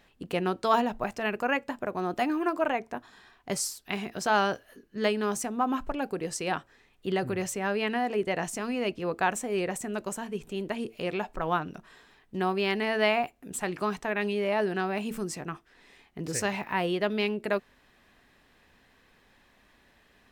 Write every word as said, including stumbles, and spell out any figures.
y que no todas las puedes tener correctas, pero cuando tengas una correcta, es, es, o sea, la innovación va más por la curiosidad. Y la curiosidad viene de la iteración y de equivocarse y de ir haciendo cosas distintas y, e irlas probando. No viene de salir con esta gran idea de una vez y funcionó. Entonces, sí. ahí también creo